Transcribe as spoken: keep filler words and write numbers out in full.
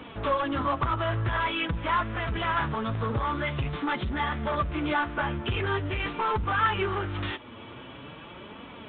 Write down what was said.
До нього повертається земля, воно солоне і смачне, солодке м'ясо іноді бувають.